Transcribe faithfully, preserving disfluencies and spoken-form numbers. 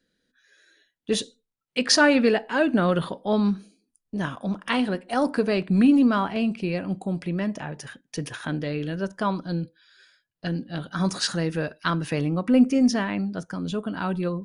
Dus ik zou je willen uitnodigen om, nou, om eigenlijk elke week minimaal één keer een compliment uit te, te gaan delen. Dat kan een, een, een handgeschreven aanbeveling op LinkedIn zijn. Dat kan dus ook een audio